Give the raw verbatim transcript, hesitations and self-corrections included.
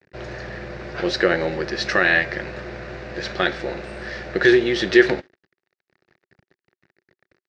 what's going on with this track and this platform, because it used a different